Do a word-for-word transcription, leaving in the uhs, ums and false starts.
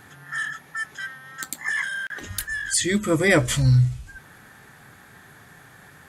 Super weapon.